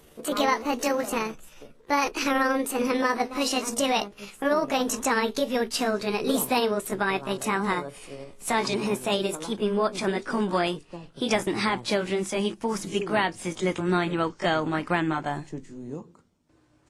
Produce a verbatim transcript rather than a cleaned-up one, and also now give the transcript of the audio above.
to give up her daughter, but her aunt and her mother push her to do it. We're all going to die. Give your children. At least they will survive, they tell her. Sergeant Hussein is keeping watch on the convoy. He doesn't have children, so he forcibly grabs his little nine-year-old girl, my grandmother.